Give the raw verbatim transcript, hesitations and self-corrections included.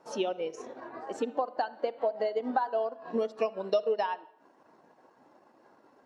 Es importante poner en valor nuestro mundo rural.